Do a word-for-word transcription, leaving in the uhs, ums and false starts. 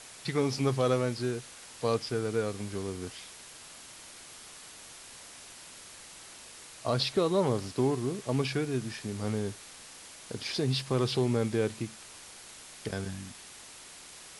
İşi konusunda para bence bazı şeylere yardımcı olabilir. Aşkı alamaz doğru ama şöyle düşüneyim hani ya düşünsene hiç parası olmayan bir erkek yani